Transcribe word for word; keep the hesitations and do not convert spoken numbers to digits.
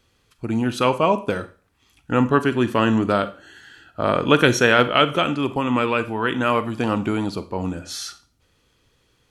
putting yourself out there. And I'm perfectly fine with that. Uh, like I say, I've, I've gotten to the point in my life where right now everything I'm doing is a bonus.